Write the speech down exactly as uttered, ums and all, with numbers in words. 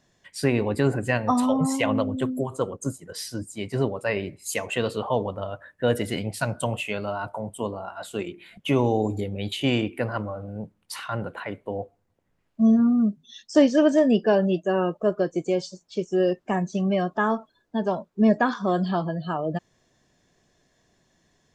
所以我就是这样从小呢，我就过着我自己的世界。就是我在小学的时候，我的哥哥姐姐已经上中学了啊，工作了啊，所以就也没去跟他们掺的太多。嗯，所以是不是你跟你的哥哥姐姐是其实感情没有到那种没有到很好很好的